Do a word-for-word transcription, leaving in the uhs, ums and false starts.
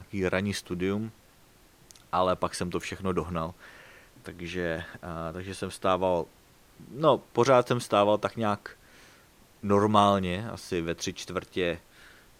takový ranní studium, ale pak jsem to všechno dohnal. Takže, a, takže jsem vstával, no pořád jsem vstával tak nějak normálně, asi ve tři čtvrtě